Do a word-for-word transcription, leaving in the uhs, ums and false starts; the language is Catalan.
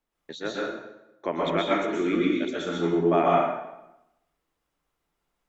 Com es va construir, es desenvolupà.